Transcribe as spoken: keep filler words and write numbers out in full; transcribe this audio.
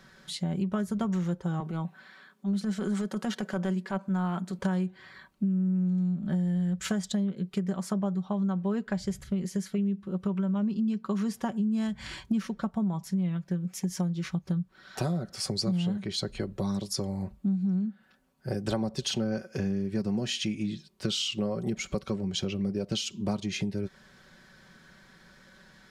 się i bardzo dobrze, że to robią. Myślę, że to też taka delikatna tutaj yy, przestrzeń, kiedy osoba duchowna boryka się twoi, ze swoimi problemami i nie korzysta i nie, nie szuka pomocy. Nie wiem, jak ty, ty sądzisz o tym. Tak, to są zawsze nie? jakieś takie bardzo mhm. dramatyczne wiadomości i też no, nieprzypadkowo myślę, że media też bardziej się interesują